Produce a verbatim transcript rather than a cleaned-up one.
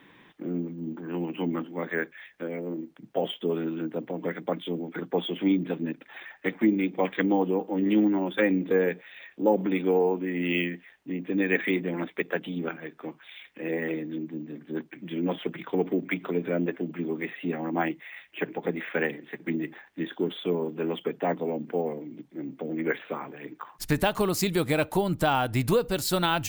insomma su qualche eh, posto da qualche parte su qualche posto su internet, e quindi in qualche modo ognuno sente l'obbligo di, di tenere fede a un'aspettativa, ecco, eh, del, del nostro piccolo piccolo e grande pubblico che sia, oramai c'è poca differenza, quindi il discorso dello spettacolo è un po', un po' universale, ecco. Spettacolo, Silvio, che racconta di due personaggi